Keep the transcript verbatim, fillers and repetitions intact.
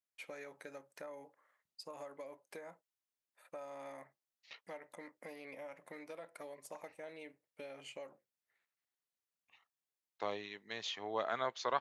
شوية وكده وبتاع وسهر بقى وبتاع. ف أركم يعني أركومند لك أو أنصحك يعني بشرم. طيب ماشي، هو أنا بصراحة